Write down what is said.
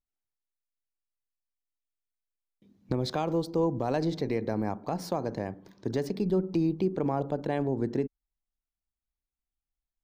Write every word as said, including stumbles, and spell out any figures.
नमस्कार दोस्तों, बालाजी स्टडी अड्डा में आपका स्वागत है। तो जैसे कि जो टीईटी प्रमाण पत्र हैं वो वितरित